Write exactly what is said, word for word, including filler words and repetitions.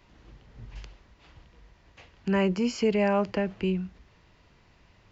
найди сериал топи